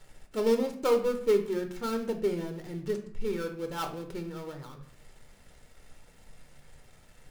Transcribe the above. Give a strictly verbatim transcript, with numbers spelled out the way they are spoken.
The little sober figure turned the bend and disappeared without looking around.